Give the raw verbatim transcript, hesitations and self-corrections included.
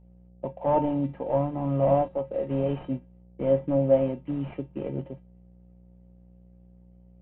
According to all known laws of aviation, there is no way a bee should be able to